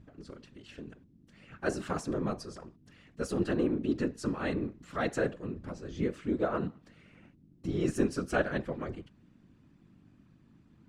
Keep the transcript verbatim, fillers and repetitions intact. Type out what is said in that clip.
sollte, wie ich finde. Also fassen wir mal zusammen. Das Unternehmen bietet zum einen Freizeit- und Passagierflüge an. Die sind zurzeit einfach mal gegeben.